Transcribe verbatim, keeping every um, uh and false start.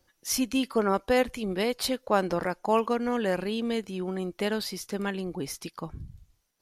Si dicono aperti invece quando raccolgono le rime di un intero sistema linguistico.